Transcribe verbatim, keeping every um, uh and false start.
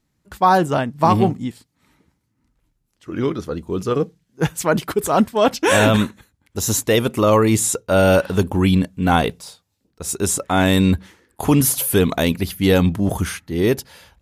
Qual sein. Warum, mhm. Yves? Entschuldigung, das war die Kohlensäure. Das war die kurze Antwort. Ähm, das ist David Lowrys uh, The Green Knight. Das ist ein Kunstfilm eigentlich, wie er im Buche steht.